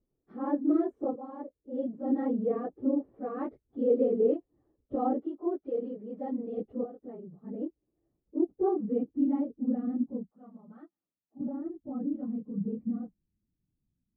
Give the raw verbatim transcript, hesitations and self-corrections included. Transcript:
जहाजमा सवार एकजना यात्रु फ्राट केलेले टर्कीको टेलिभिजन नेटवर्कलाई भने उक्त व्यक्तिलाई उडानको क्रममा कुरान पढिरहेको देख्न